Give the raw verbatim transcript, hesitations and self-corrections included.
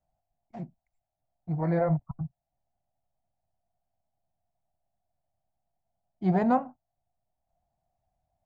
I- Igual era... ¿Y Venom?